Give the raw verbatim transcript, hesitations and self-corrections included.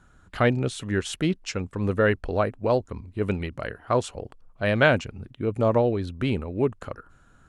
kindness of your speech and from the very polite welcome given me by your household, I imagine that you have not always been a woodcutter.